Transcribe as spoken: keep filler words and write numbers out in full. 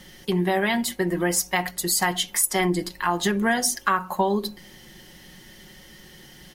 Invariants with respect to such extended algebras are called